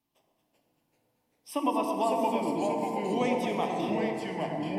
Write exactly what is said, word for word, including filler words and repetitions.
Some of us want food way too much. Way too much.